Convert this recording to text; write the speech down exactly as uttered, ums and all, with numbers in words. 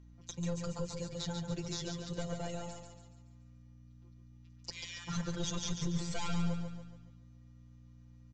יואב קרקובסקי, הקשר הפוליטי שלנו, תודה רבה יואב. אחת הדרשות שפורסם